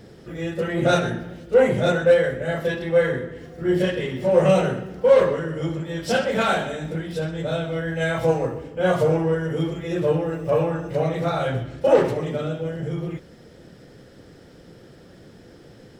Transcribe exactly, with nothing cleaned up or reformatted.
three hundred, three hundred there, now fifty where, three fifty, four hundred, four we're moving to seventy-five, and three seventy-five where, now four, now four we're moving to four and four and twenty-five, four twenty-five we're moving to